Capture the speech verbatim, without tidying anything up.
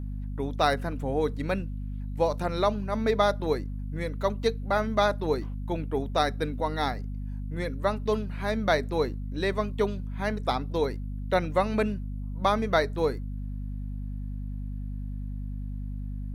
trú tại thành phố Hồ Chí Minh, Võ Thành Long năm mươi ba tuổi, Nguyễn Công Chức ba mươi ba tuổi, cùng trú tại tỉnh Quảng Ngãi, Nguyễn Văn Tuân hai mươi bảy tuổi, Lê Văn Trung hai mươi tám tuổi, Trần Văn Minh ba mươi bảy tuổi,